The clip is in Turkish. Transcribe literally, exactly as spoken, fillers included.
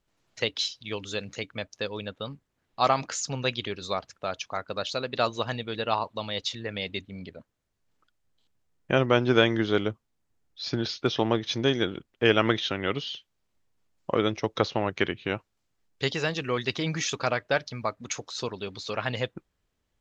tek yol üzerine, tek map'te oynadığım. Aram kısmında giriyoruz artık daha çok arkadaşlarla. Biraz daha hani böyle rahatlamaya, çillemeye dediğim gibi. Yani bence de en güzeli. Sinir stres olmak için değil, eğlenmek için oynuyoruz. O yüzden çok kasmamak gerekiyor. Peki sence LoL'deki en güçlü karakter kim? Bak bu çok soruluyor bu soru. Hani hep